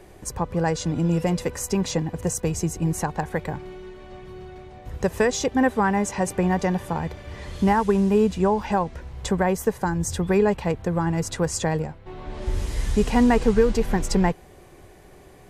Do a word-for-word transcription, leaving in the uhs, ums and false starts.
its population in the event of extinction of the species in South Africa. The first shipment of rhinos has been identified. Now we need your help to raise the funds to relocate the rhinos to Australia. You can make a real difference to make